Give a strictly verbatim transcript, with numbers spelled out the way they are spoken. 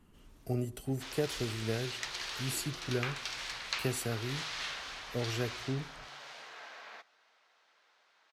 On y trouve quatre villages: Bussy-Coulin, Cassary, Orjacourt.